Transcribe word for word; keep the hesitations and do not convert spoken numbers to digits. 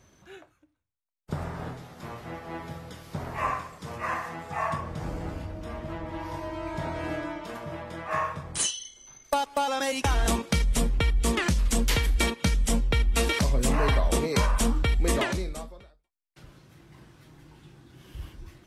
好像没搞你，没搞你，拿酸奶。